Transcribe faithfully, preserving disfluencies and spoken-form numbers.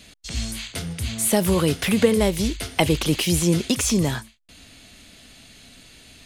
Savourez plus belle la vie avec les cuisines Ixina.